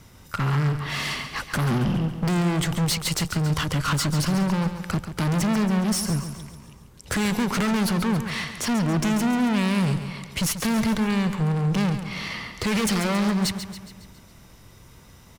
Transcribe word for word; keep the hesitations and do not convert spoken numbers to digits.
약간 늘 조금씩 죄책감을 다들 가지고 사는 것 같다는 생각을 했어요. 그리고 그러면서도 참 모든 생명에 비슷한 태도를 보이는 게 되게 잘하고 싶